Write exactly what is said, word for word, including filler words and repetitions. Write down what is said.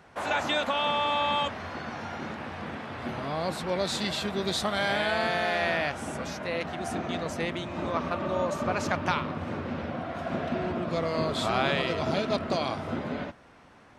スラシュート。あー素晴らしいシュートでしたね、えー、そしてキム・スンリュウのセービングの反応素晴らしかった。ゴールからシュートまでが早かった、はい。